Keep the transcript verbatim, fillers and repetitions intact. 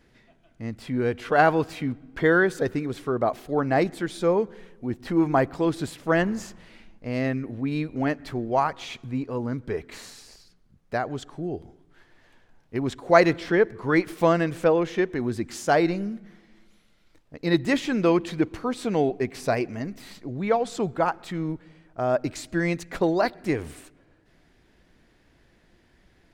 and to uh, travel to Paris. I think it was for about four nights or so with two of my closest friends, and we went to watch the Olympics. That was cool. It was quite a trip, great fun and fellowship. It was exciting. In addition, though, to the personal excitement, we also got to uh, experience collective